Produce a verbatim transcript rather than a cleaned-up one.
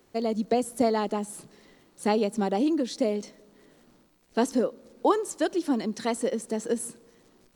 die Bestseller, das sei jetzt mal dahingestellt. Was für uns wirklich von Interesse ist, das ist,